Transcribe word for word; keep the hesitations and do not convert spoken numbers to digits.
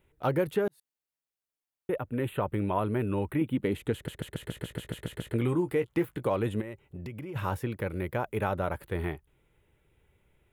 اگرچہ اپنے shopping mall میں نوکری کی پیشکش بنگلورو کے ٹفٹ کالج میں ڈگری حاصل کرنے کا ارادہ رکھتے ہیں۔